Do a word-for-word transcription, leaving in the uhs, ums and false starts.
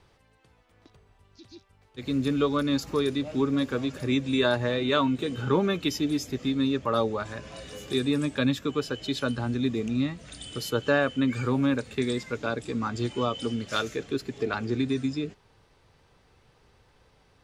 लेकिन जिन लोगों ने इसको यदि पूर्व में कभी खरीद लिया है या उनके घरों में किसी भी स्थिति में ये पड़ा हुआ है, तो यदि हमें कनिष्क को सच्ची श्रद्धांजलि देनी है तो स्वतः अपने घरों में रखे गए इस प्रकार के मांझे को आप लोग निकाल करके उसकी तिलांजलि दे दीजिए।